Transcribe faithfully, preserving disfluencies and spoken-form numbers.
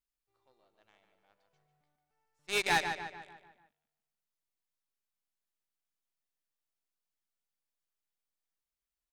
cola than I am about to drink. See you guys.